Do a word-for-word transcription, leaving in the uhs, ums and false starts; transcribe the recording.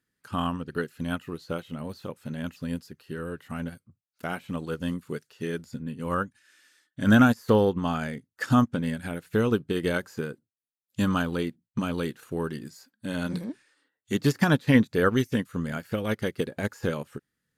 com or the great financial recession, I always felt financially insecure, trying to fashion a living with kids in New York. And then I sold my company and had a fairly big exit in my late my late forties. And hmm it just kind of changed everything for me. I felt like I could exhale for